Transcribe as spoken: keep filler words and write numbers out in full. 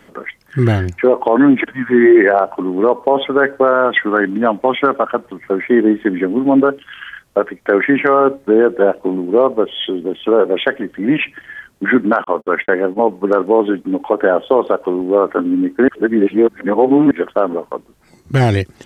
داشت. چرا قانون جدید قلوبرا پاس شده و شورای ملی هم پاس شده، فقط توشیح رئیس جمهور مانده و توشیح شد باید قلوبرا به شکل فعلیش وجود نخواهد داشت. اگر ما در باز نقاط اساس قلوبرا تنظیم میکنیم ببینید نقاب اون جفتن را خواهد. بله